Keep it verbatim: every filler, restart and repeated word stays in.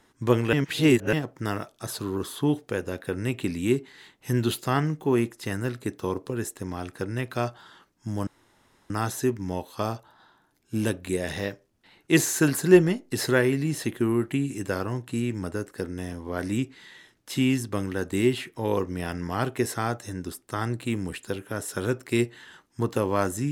بنگلہ دیش میں اپنا اثر و رسوخ پیدا کرنے کے لیے ہندوستان کو ایک چینل کے طور پر استعمال کرنے کا مناسب موقع لگ گیا ہے۔ اس سلسلے میں اسرائیلی سیکیورٹی اداروں کی مدد کرنے والی چیز بنگلہ دیش اور میانمار کے ساتھ ہندوستان کی مشترکہ سرحد کے متوازی